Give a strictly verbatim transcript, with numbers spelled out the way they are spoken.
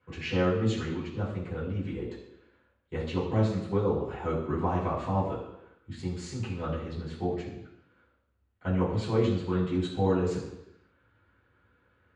or to share a misery which nothing can alleviate. Yet your presence will, I hope, revive our father, who seems sinking under his misfortune, and your persuasions will induce poor Elizabeth.